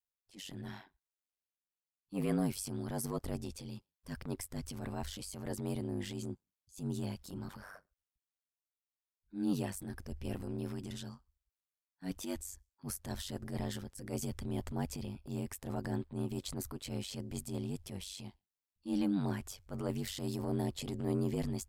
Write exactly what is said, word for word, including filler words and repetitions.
Тишина. И виной всему развод родителей, так не кстати ворвавшийся в размеренную жизнь семьи Акимовых. Неясно, кто первым не выдержал. Отец, уставший отгораживаться газетами от матери и экстравагантные, вечно скучающие от безделья тёщи, или мать, подловившая его на очередной неверность